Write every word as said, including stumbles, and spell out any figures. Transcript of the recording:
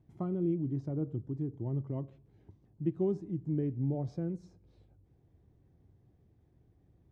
Finally, we decided to put it at one o'clock because it made more sense